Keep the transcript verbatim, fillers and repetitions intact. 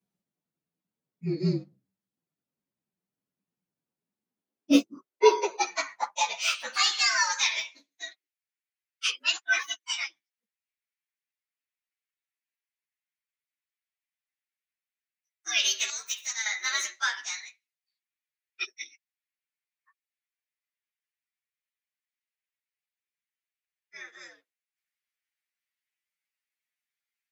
うんうん。え。トイレ行って戻ってきたらななじゅっパーみたいなね。うんうん。